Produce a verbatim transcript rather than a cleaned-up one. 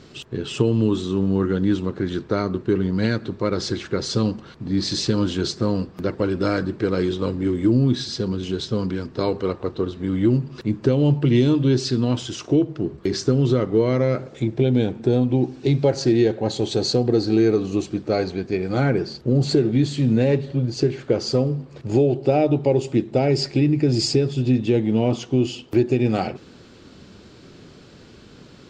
Somos um organismo acreditado pelo Inmetro para a certificação de sistemas de gestão da qualidade pela I S O nove mil e um e sistemas de gestão ambiental pela quatorze mil e um. Então, ampliando esse nosso escopo, estamos agora implementando, em parceria com a Associação Brasileira dos Hospitais Veterinários, um serviço inédito de certificação voltado para hospitais, clínicas e centros de diagnósticos veterinários.